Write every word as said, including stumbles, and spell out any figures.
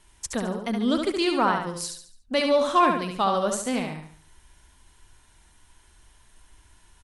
Let's go and look at the arrivals. They will hardly follow us there.